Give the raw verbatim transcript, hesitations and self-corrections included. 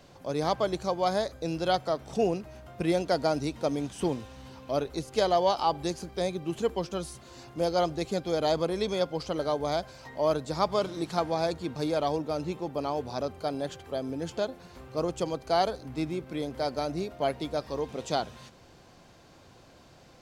और यहाँ पर लिखा हुआ है इंदिरा का खून, प्रियंका गांधी कमिंग सून। और इसके अलावा आप देख सकते हैं कि दूसरे पोस्टर्स में अगर हम देखें तो रायबरेली में यह पोस्टर लगा हुआ है और जहां पर लिखा हुआ है कि भैया राहुल गांधी को बनाओ भारत का नेक्स्ट प्राइम मिनिस्टर, करो चमत्कार, दीदी प्रियंका गांधी पार्टी का करो प्रचार।